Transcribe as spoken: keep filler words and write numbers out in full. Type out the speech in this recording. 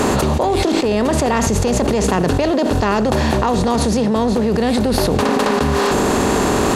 Outro tema será a assistência prestada pelo deputado aos nossos irmãos do Rio Grande do Sul.